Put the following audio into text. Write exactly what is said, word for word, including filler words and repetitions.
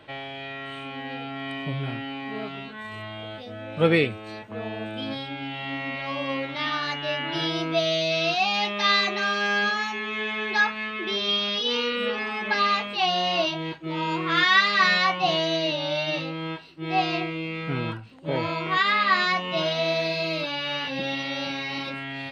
Rabi Rabindranath Vivekananda Bir সুভাষে Mahadev Mahadev